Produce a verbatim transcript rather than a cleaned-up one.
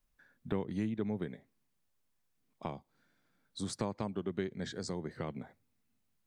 do její domoviny a zůstal tam do doby, než Ezau vychladne.